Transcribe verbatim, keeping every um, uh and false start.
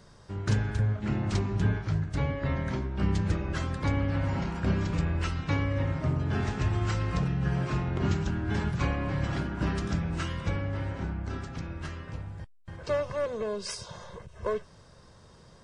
Todos los